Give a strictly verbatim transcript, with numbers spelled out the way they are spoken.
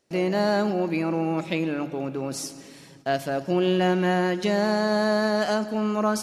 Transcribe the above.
أَيَّدْنَاهُ بِرُوحِ الْقُدُسِ أَفَكُلَّمَا جَاءَكُمْ رَسُولٌ